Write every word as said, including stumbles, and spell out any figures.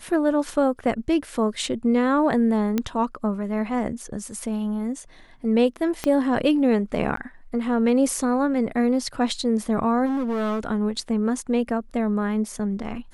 for little folk that big folk should now and then talk over their heads, as the saying is, and make them feel how ignorant they are, and how many solemn and earnest questions there are in the world on which they must make up their minds some day.